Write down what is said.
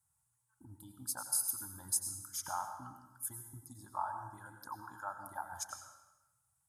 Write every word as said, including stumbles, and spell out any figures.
Im Gegensatz zu den meisten Staaten finden diese Wahlen während der ungeraden Jahre statt.